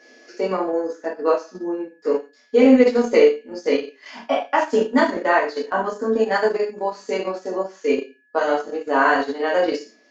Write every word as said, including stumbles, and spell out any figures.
Tem uma música que eu gosto muito. E eu lembrei de você, não sei. É, assim, na verdade, a música não tem nada a ver com você, você, você. Com a nossa amizade, nem nada disso.